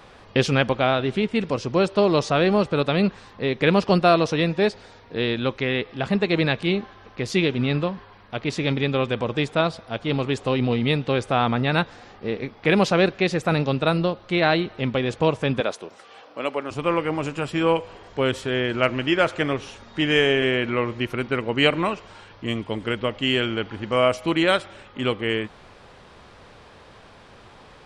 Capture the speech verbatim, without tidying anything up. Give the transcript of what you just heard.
Es una época difícil, por supuesto, lo sabemos, pero también eh, queremos contar a los oyentes eh, lo que la gente que viene aquí, que sigue viniendo, aquí siguen viniendo los deportistas, aquí hemos visto hoy movimiento esta mañana. Eh, queremos saber qué se están encontrando, qué hay en PaideSport Center Astur. Bueno, pues nosotros lo que hemos hecho ha sido pues eh, las medidas que nos piden los diferentes gobiernos, y en concreto aquí el del Principado de Asturias, y lo que